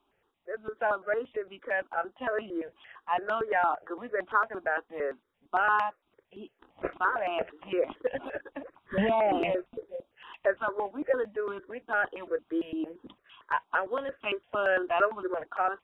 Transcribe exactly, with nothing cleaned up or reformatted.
It's a celebration because I'm telling you, I know y'all, because we've been talking about this. Bob, he, Bob ass is here. Yes. And so what we're going to do is we thought it would be, I, I want to say fun, but I don't really want to call it